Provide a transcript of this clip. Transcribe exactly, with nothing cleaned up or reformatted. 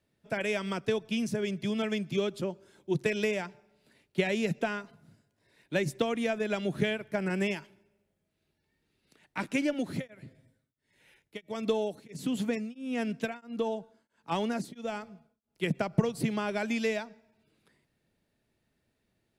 Tarea, Mateo quince, veintiuno al veintiocho, usted lea que ahí está la historia de la mujer cananea. Aquella mujer que cuando Jesús venía entrando a una ciudad que está próxima a Galilea,